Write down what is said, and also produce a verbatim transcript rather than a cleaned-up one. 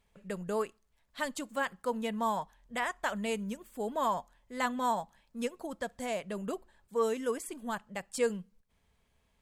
đồng đội. Hàng chục vạn công nhân mỏ đã tạo nên những phố mỏ, làng mỏ, những khu tập thể đông đúc với lối sinh hoạt đặc trưng.